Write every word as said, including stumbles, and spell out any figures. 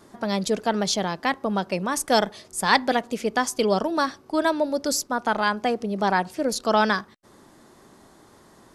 menganjurkan masyarakat memakai masker saat beraktivitas di luar rumah guna memutus mata rantai penyebaran virus corona.